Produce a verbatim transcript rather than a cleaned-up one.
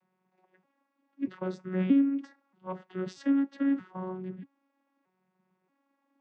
It was named after a cemetery found in